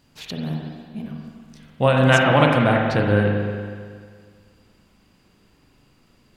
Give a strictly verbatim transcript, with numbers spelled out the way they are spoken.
just in a, you know. Well, and I, I want to come back to the